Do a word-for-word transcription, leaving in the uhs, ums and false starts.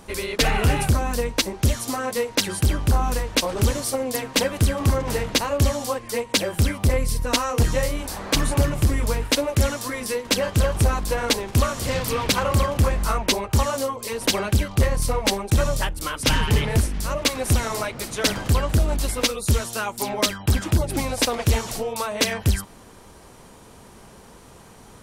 It's Friday and it's my day, just to party all the way to Sunday, maybe till Monday. I don't know what day, every day's just a holiday. Cruising on the freeway, feeling kinda breezy. Got the top down and my hair blow. I don't know where I'm going, all I know is when I get there, someone's gonna touch my body. I don't mean to sound like a jerk, but I'm feeling just a little stressed out from work. Could you punch me in the stomach and pull my hair?